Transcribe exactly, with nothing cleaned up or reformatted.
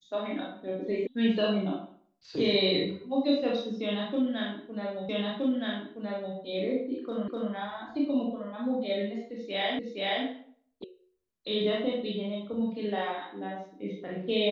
misógino, creo que se dice misógino, Sí, que como que se obsesiona con una con las mujeres con una con las mujeres, sí, con un con una sí, como con una mujer en especial especial. Ellas se fijan en como que la las stalkean